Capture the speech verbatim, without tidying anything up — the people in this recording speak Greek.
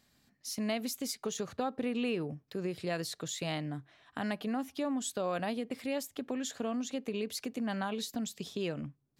συνέβη στις είκοσι οκτώ Απριλίου του δύο χιλιάδες είκοσι ένα. Ανακοινώθηκε όμως τώρα γιατί χρειάστηκε πολλούς χρόνους για τη λήψη και την ανάλυση των στοιχείων.